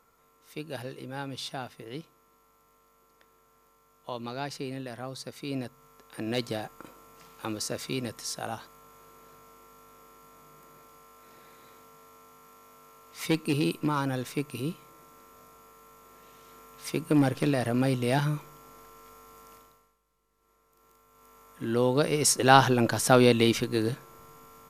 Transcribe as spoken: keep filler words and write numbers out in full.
فقه الإمام الشافعي ومغاشين اللي راهو سفينة النجاة أما سفينة الصلاة فقه معنى الفقه فقه مركل رمي ليها لوغة إصلاح لنكساوية لي فقه